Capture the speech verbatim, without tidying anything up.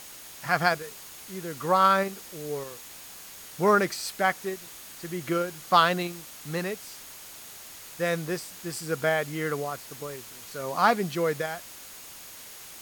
have had to either grind or weren't expected to be good, finding minutes, then this, this is a bad year to watch the Blazers. So I've enjoyed that.